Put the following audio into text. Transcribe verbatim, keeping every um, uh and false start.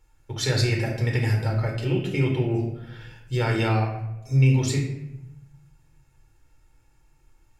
siitä, että mitenköhän tämä kaikki lutviutuu. Ja, ja niin kuin sit